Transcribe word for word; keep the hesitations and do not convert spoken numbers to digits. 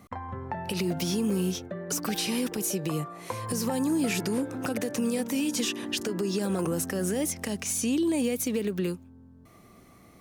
Любимый, скучаю по тебе. Звоню и жду, когда ты мне ответишь, чтобы я могла сказать, как сильно я тебя люблю.